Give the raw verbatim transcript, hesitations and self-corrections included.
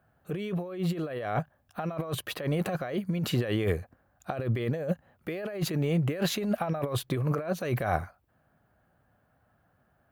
रिभई जिल्लाया आनारस फिथाइनि थाखाय मिन्थिजायो आरो बेनो बे रायजोनि देरसिन आनारस दिहुनग्रा जायगा।